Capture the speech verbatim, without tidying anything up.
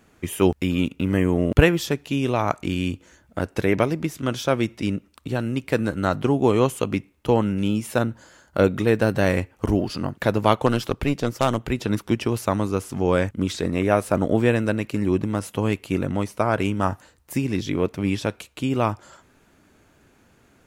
su i imaju previše kila i a, trebali bi smršaviti. Ja nikad na drugoj osobi to nisam a, gleda da je ružno. Kad ovako nešto pričam, stvarno pričam isključivo samo za svoje mišljenje. Ja sam uvjeren da nekim ljudima stoje kile. Moj stari ima cijeli život višak kila.